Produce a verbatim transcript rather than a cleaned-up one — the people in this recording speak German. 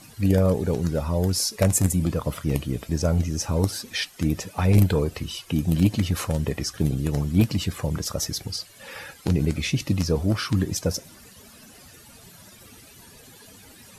wir oder unser Haus ganz sensibel darauf reagiert. Wir sagen, dieses Haus steht eindeutig gegen jegliche Form der Diskriminierung, jegliche Form des Rassismus. Und in der Geschichte dieser Hochschule ist das